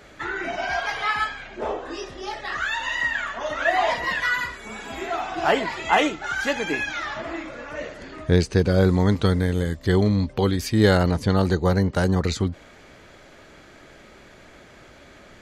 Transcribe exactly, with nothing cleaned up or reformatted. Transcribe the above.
Ahí, ahí, siéntate. Este era el momento en el que un policía nacional de cuarenta años resultó